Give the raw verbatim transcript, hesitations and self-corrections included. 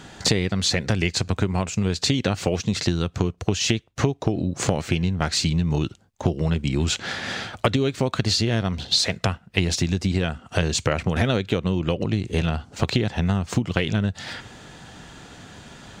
til Adam Sander, lektor på Københavns Universitet og forskningsleder på et projekt på K U for at finde en vaccine mod coronavirus. Og det er jo ikke for at kritisere Adam Sander, at jeg stillede de her øh, spørgsmål. Han har jo ikke gjort noget ulovligt eller forkert. Han har fulgt reglerne.